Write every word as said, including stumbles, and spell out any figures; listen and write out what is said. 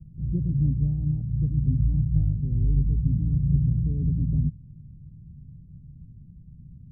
Different from a dry hop, different from a hop back or a late addition hop. It's a whole different thing.